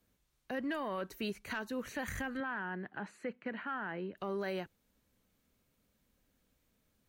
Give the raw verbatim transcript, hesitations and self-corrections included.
Y nod fydd cadw llychan lân a sicrhau o leia